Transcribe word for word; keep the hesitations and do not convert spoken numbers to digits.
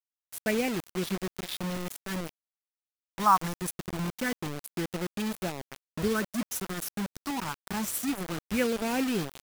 стояли свежевыкрашенными местами. Главной достопримечательностью этого пейзажа была гипсовая скульптура красивого белого оленя,